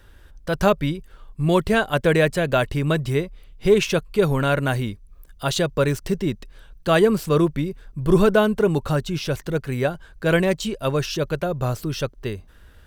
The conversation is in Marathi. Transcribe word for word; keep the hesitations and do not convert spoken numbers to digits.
तथापि, मोठ्या आतड्याच्या गाठीमध्ये हे शक्य होणार नाही, अशा परिस्थितीत कायमस्वरूपी बृहदांत्रमुखाची शस्त्रक्रिया करण्याची आवश्यकता भासू शकते.